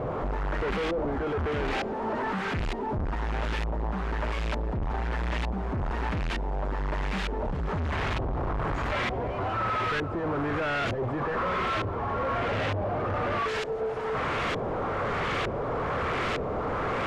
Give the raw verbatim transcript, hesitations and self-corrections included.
Video लेते हैं। Friends ये मंदिर का एग्जिट है।